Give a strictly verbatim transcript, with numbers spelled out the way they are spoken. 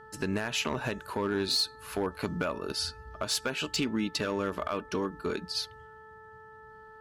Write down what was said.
the national headquarters for Cabela's, a specialty retailer of outdoor goods.